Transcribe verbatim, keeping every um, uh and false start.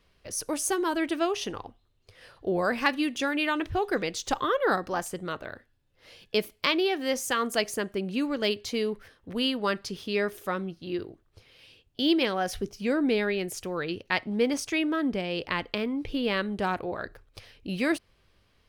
or some other devotional? Or have you journeyed on a pilgrimage to honor our Blessed Mother? If any of this sounds like something you relate to, we want to hear from you. Email us with your Marian story at ministry monday at n p m dot org. Your